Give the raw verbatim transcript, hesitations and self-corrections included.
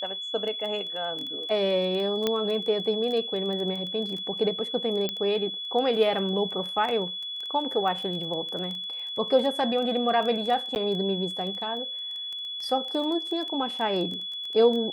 Tava te sobrecarregando. É, eu não aguentei, eu terminei com ele, mas eu me arrependi. Porque depois que eu terminei com ele, como ele era low profile, como que eu acho ele de volta, né? Porque eu já sabia onde ele morava, ele já tinha ido me visitar em casa. Só que eu não tinha como achar ele. Eu